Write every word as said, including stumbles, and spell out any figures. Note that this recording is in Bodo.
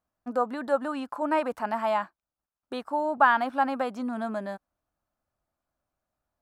डब्लिउ डब्लिउ इखौ नायबाय थानो हाया। बेखौ बानायफ्लानाय बायदि नुनो मोनो।